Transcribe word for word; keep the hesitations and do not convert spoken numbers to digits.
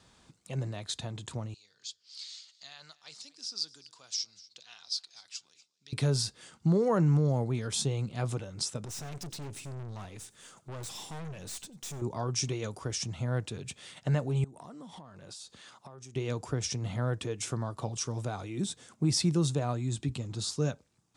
in the next ten to twenty years? And I think this is a good question to ask, actually, because more and more we are seeing evidence that the sanctity of human life was harnessed to our Judeo-Christian heritage, and that when you unharness our Judeo-Christian heritage from our cultural values, we see those values begin to slip.